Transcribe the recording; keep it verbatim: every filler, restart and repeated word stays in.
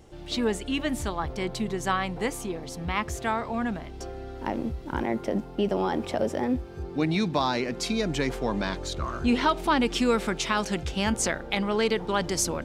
She was even selected to design this year's MaxStar ornament. I'm honored to be the one chosen. When you buy a T M J four MaxStar, you help find a cure for childhood cancer and related blood disorders.